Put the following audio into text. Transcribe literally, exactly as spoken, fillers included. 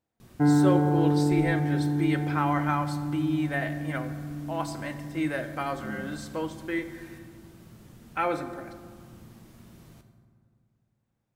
So cool to see him just be a powerhouse, be that, you know, awesome entity that Bowser is supposed to be. I was impressed.